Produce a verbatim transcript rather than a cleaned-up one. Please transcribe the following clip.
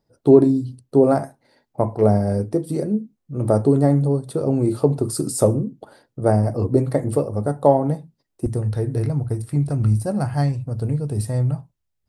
tour đi tour lại, hoặc là tiếp diễn và tour nhanh thôi, chứ ông ấy không thực sự sống và ở bên cạnh vợ và các con ấy. Thì Tường thấy đấy là một cái phim tâm lý rất là hay mà Tuấn Anh có thể xem đó.